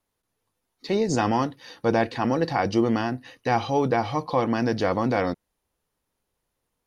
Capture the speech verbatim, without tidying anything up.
طی زمان و در کمال تعجب من دهها و دهها کارمند جوان در آنجا